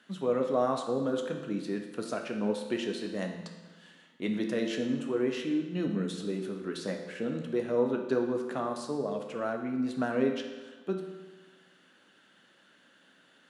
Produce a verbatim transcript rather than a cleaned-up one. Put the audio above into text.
were at last almost completed for such an auspicious event. Invitations were issued numerously for the reception to be held at Dilworth Castle after Irene's marriage, but